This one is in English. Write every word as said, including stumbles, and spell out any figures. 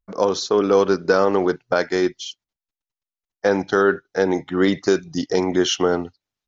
also loaded down with baggage, entered and greeted the Englishman.